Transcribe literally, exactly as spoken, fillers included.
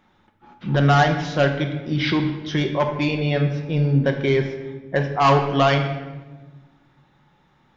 The Ninth Circuit issued three opinions in the case, as outlined.